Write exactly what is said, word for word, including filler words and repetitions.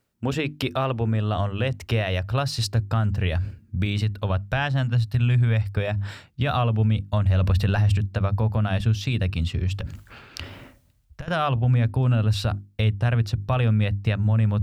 Musiikkialbumilla on letkeä ja klassista countrya. Biisit ovat pääsääntöisesti lyhyehköjä ja albumi on helposti lähestyttävä kokonaisuus siitäkin syystä. Tätä albumia kuunnellessa ei tarvitse paljon miettiä monimutkaisia